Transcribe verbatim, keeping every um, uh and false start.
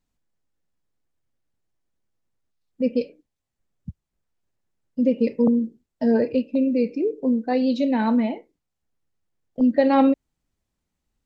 देखिए देखिए उन अ, एक हिंट देती हूँ, उनका ये जो नाम है, उनका नाम